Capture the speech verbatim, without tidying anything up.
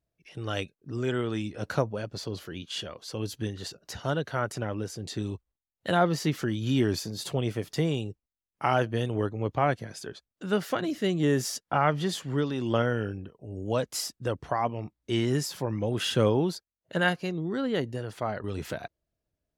and like literally a couple episodes for each show. So it's been just a ton of content I've listened to. And obviously for years, since twenty fifteen, I've been working with podcasters. The funny thing is, I've just really learned what the problem is for most shows, and I can really identify it really fast.